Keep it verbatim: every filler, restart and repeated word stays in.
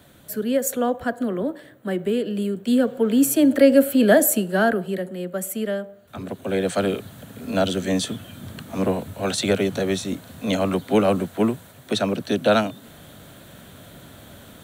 Suria slop hat nolo, mai be liuti a polícia entrega fila cigarro hirak ne basira. Amro kolai de fare narzo vensu. Amro hol cigarro ya tabesi ni hol pulu hol pulu. Pois amro te darang